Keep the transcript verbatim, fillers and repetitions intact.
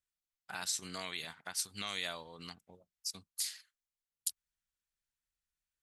a su novia, a sus novias o no. o su-